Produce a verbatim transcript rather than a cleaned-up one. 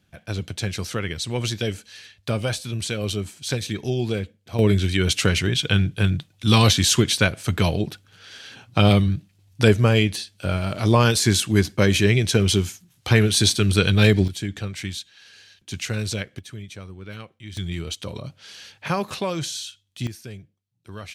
as a potential threat against them. Obviously, they've divested themselves of essentially all their holdings of U S Treasuries and, and largely switched that for gold. Um, they've made uh, alliances with Beijing in terms of payment systems that enable the two countries to transact between each other without using the U S dollar. How close do you think the Russian